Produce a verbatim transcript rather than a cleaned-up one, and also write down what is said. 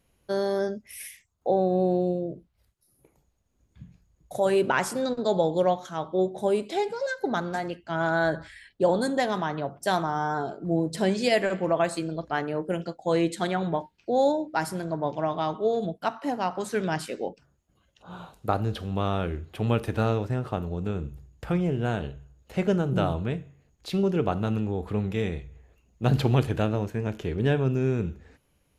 어, 거의 맛있는 거 먹으러 가고 거의 퇴근하고 만나니까 여는 데가 많이 없잖아. 뭐 전시회를 보러 갈 수 있는 것도 아니고 그러니까 거의 저녁 먹고 맛있는 거 먹으러 가고 뭐 카페 가고 술 마시고. 나는 정말 정말 대단하다고 생각하는 거는 평일날 퇴근한 음. 다음에 친구들을 만나는 거 그런 게 난 정말 대단하다고 생각해. 왜냐면은